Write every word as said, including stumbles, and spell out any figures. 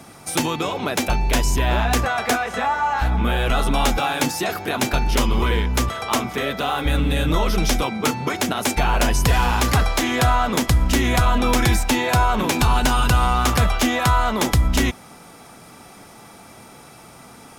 С Будом это косяк, это косяк. Мы размотаем всех, прям как Джон Уик. Амфетамин не нужен, чтобы быть на скоростях. Как Киану, Киану, Ривз, Киану, на-на-на. Как Киану, Ки...